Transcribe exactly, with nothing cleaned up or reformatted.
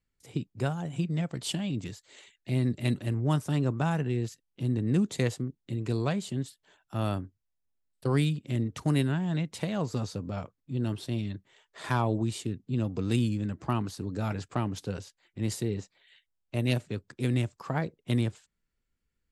he, God, he never changes. And, and, and one thing about it is in the New Testament, in Galatians um, three and twenty-nine, it tells us about, you know what I'm saying, how we should, you know, believe in the promises what God has promised us. And it says, and if, if, and if Christ, and if